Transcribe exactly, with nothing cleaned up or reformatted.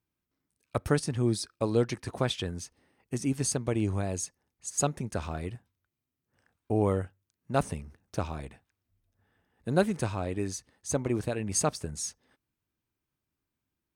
A person who's allergic to questions is either somebody who has something to hide or nothing to hide. And nothing to hide is somebody without any substance.